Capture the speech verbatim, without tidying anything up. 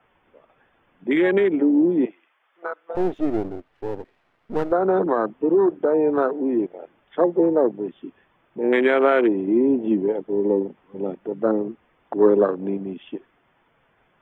ဒီကနေ့လူဦးရေနှစ်သိန်းရှိတယ်လို့ပြောတယ်ဝန်ထမ်းတွေမှာသူတို့တိုင်းရင်းသားဦးရေက၆သိန်းလောက်ပဲရှိတယ်နိုင်ငံသားတွေကြီးပဲအကုန်လုံးဟလာတန်းကွယ်လောက်နေနေရှိ